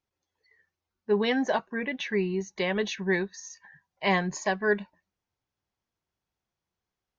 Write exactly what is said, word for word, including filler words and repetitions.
The winds uprooted trees, damaged roofs, and severed